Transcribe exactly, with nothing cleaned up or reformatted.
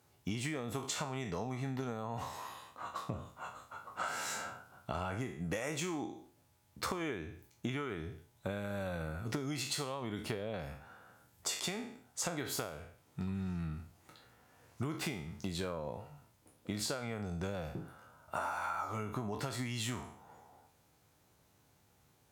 이 주 연속 참으니 너무 힘드네요. 아, 이게 매주 토요일, 일요일, 에, 어떤 의식처럼 이렇게 치킨, 삼겹살, 음, 루틴이죠. 일상이었는데, 아, 그걸 그 못하시고 이 주.